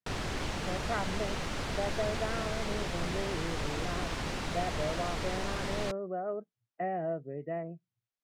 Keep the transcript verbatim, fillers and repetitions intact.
They promise that they don't even realize that they're walking on a new road every day.